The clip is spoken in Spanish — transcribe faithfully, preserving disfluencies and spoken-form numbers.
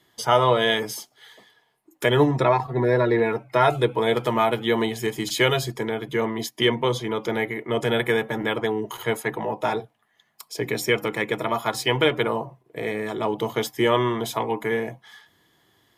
es tener un trabajo que me dé la libertad de poder tomar yo mis decisiones y tener yo mis tiempos y no tener que, no tener que depender de un jefe como tal. Sé que es cierto que hay que trabajar siempre, pero eh, la autogestión es algo que,